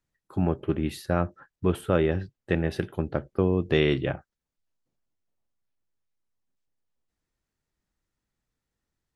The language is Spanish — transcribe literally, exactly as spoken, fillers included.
como turista, vos todavía tenés el contacto de ella.